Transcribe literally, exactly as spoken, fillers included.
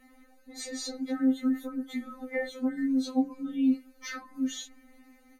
This is sometimes referred to as lens-only truce.